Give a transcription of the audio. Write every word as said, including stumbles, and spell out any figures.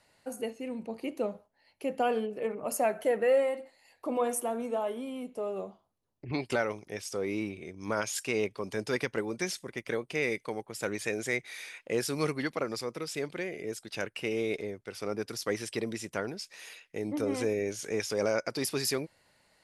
¿Puedes decir un poquito? ¿Qué tal? Eh, O sea, qué ver, cómo es la vida ahí y todo. Claro, estoy más que contento de que preguntes porque creo que como costarricense es un orgullo para nosotros siempre escuchar que eh, personas de otros países quieren visitarnos. Ujú. Entonces, estoy a, la- a tu disposición